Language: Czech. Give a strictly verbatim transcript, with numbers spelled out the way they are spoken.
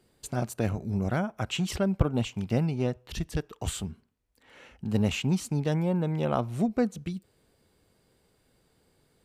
šestnáctého února a číslem pro dnešní den je třicet osm. Dnešní snídaně neměla vůbec být